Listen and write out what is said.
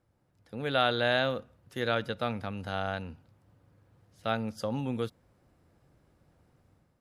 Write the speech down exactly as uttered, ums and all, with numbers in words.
ถึงเวลาแล้วที่เราจะต้องทำทานสั่งสมบุญกุศล